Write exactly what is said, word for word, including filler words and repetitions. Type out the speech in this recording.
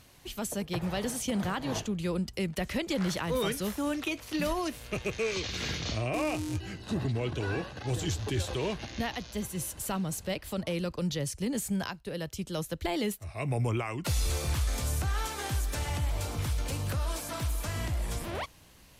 Ich was dagegen, weil das ist hier ein Radiostudio und äh, da könnt ihr nicht einfach und so. Nun geht's los. Ah, guck mal da. Was ist denn das da? Na, das ist Summer Spec von A-Log und Jesklin. Ist ein aktueller Titel aus der Playlist. Aha, mach mal laut.